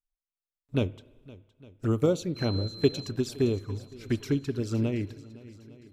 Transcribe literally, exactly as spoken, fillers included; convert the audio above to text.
Note: the reversing camera fitted to this vehicle should be treated as an aid.